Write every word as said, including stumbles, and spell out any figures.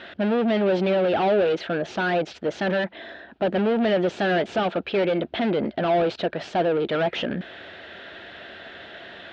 The movement was nearly always from the sides to the center, but the movement of the center itself appeared independent and always took a southerly direction.